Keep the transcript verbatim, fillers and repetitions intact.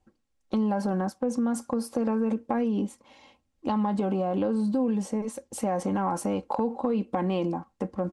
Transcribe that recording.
En las zonas pues más costeras del país, la mayoría de los dulces se hacen a base de coco y panela. De pronto